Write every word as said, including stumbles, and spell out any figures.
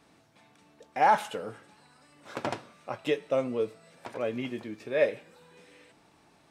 after I get done with what I need to do today.